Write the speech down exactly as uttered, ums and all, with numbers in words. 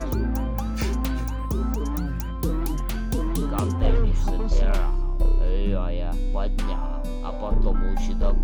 Когда они сидят, я поднял, а потом учит